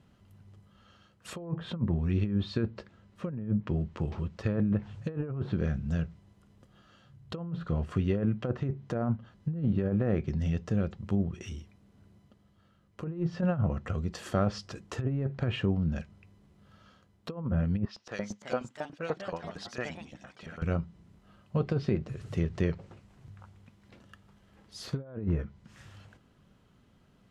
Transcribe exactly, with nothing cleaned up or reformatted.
Folk som bor i huset får nu bo på hotell eller hos vänner. De ska få hjälp att hitta nya lägenheter att bo i. Poliserna har tagit fast tre personer. De är misstänkta för att ha med sprängningen att göra. åtta sidor T T. Sverige.